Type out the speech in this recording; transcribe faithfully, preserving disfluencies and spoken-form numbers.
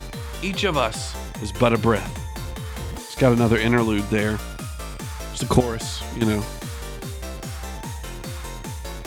Each of us is but a breath. It's got another interlude there. It's the chorus, you know.